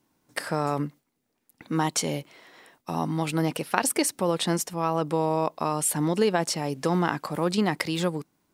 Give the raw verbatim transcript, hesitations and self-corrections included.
máte o, možno nejaké farské spoločenstvo alebo o, sa modlívate aj doma ako rodina krížovú